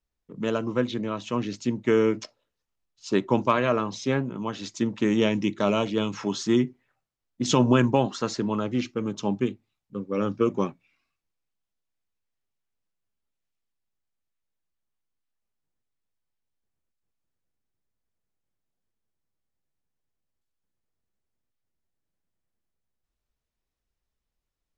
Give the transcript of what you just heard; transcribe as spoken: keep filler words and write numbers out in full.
Mais la nouvelle génération, j'estime que c'est comparé à l'ancienne. Moi, j'estime qu'il y a un décalage, il y a un fossé. Ils sont moins bons. Ça, c'est mon avis. Je peux me tromper. Donc, voilà un peu, quoi.